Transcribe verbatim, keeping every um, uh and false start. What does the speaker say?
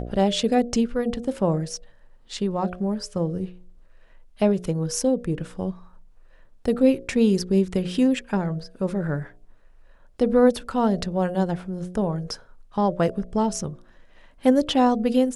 But as she got deeper into the forest, she walked more slowly. Everything was so beautiful. The great trees waved their huge arms over her. The birds were calling to one another from the thorns, all white with blossom, and the child began